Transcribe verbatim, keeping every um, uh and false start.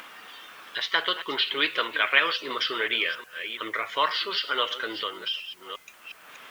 Està tot construït amb carreus i maçoneria, amb reforços en els cantons.